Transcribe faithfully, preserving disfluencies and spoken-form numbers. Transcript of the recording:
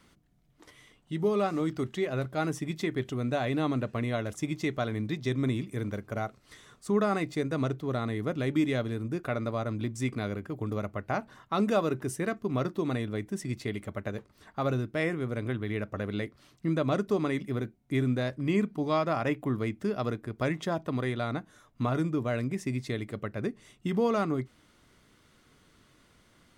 Ebola நோய் தொற்றி அதற்கான சிகிச்சை பெற்று வந்த ஐநா மன்ற பணியாளர் சிகிச்சை பலனின்றி ஜெர்மனியில் இருந்திருக்கிறார். சூடானைச் சேர்ந்த மருத்துவரான இவர் லைபீரியாவிலிருந்து கடந்த வாரம் லிப்சிக் நகருக்கு கொண்டுவரப்பட்டார். அங்கு அவருக்கு சிறப்பு மருத்துவமனையில் வைத்து சிகிச்சை அளிக்கப்பட்டது. அவரது பெயர் விவரங்கள் வெளியிடப்படவில்லை. இந்த மருத்துவமனையில் இவர் இருந்த நீர் புகாத அறைக்குள் வைத்து அவருக்கு பரீட்சார்த்த முறையிலான மருந்து வழங்கி சிகிச்சை அளிக்கப்பட்டது. இபோலா நோய்